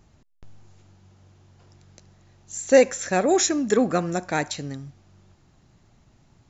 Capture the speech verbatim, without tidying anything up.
секс с хорошим другом накачанным